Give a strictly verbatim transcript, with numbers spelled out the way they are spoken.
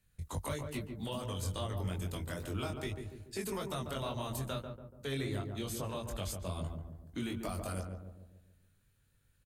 Kaikki mahdolliset argumentit on käyty läpi. Sitten ruvetaan pelaamaan sitä peliä, jossa ratkaistaan ylipäätään,